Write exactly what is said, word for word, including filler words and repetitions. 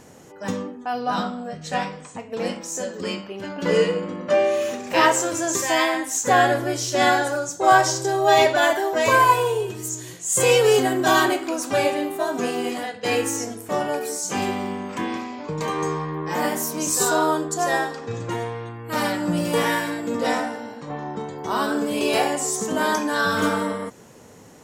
Clamp along the tracks, a glimpse of leaping blue. Castles of sand, studded with shells, washed away by the waves. Seaweed and barnacles waiting for me in a basin full of sea. As we saunter and meander on the esplanade.